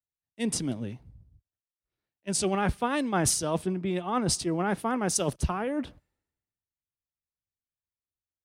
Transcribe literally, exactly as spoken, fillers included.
intimately. And so when I find myself, and to be honest here, when I find myself tired,